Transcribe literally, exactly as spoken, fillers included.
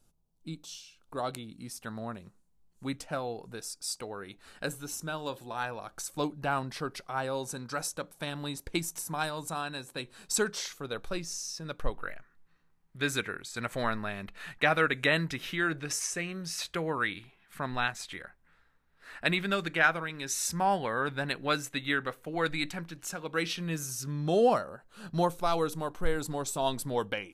Each groggy Easter morning, we tell this story as the smell of lilacs float down church aisles and dressed-up families paste smiles on as they search for their place in the program. Visitors in a foreign land gathered again to hear the same story from last year. And even though the gathering is smaller than it was the year before, the attempted celebration is more. More flowers, more prayers, more songs, more babes.